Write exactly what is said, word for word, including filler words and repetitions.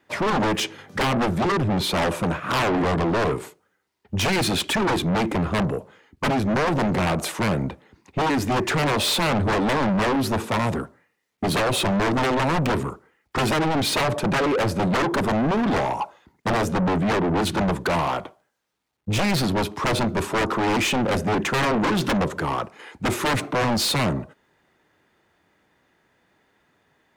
through which God revealed himself and how we are to live. Jesus, too, is meek and humble, but he's more than God's friend. He is the eternal Son who alone knows the Father. He's also more than a lawgiver, presenting himself today as the yoke of a new law and as the revealed wisdom of God. Jesus was present before creation as the eternal wisdom of God, the firstborn Son.